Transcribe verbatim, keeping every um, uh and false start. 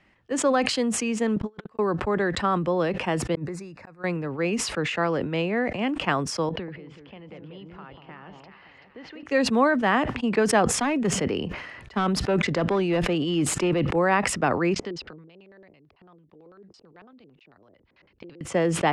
This election season, political reporter Tom Bullock has been busy covering the race for Charlotte mayor and council through his Candidate Me podcast. This week, there's more of that. He goes outside the city. Tom spoke to W F A E's David Borax about races for mayor and town board surrounding Charlotte. David says that